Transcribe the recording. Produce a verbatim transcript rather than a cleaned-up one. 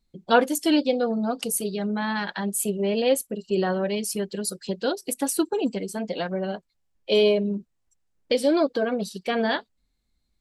Ahorita estoy leyendo uno que se llama Ancibeles, perfiladores y otros objetos. Está súper interesante, la verdad. Em, es de una autora mexicana